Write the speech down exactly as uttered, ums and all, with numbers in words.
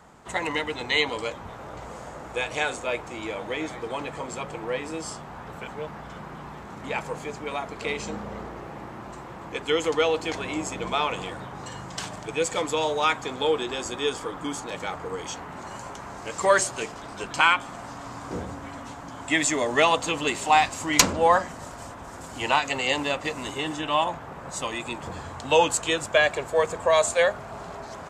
I'm trying to remember the name of it. That has like the uh, raise, the one that comes up and raises. The fifth wheel? Yeah, for fifth wheel application. It, there's a relatively easy to mount in here. But this comes all locked and loaded as it is for a gooseneck operation. And of course, the, the top gives you a relatively flat, free floor. You're not going to end up hitting the hinge at all. So you can load skids back and forth across there.